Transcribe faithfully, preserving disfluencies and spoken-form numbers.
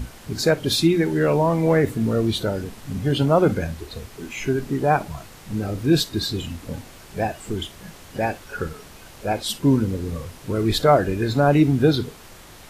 except to see that we are a long way from where we started. And here's another bend to take. Or should it be that one? And now this decision point, that first bend, that curve, that spoon in the road, where we started, is not even visible.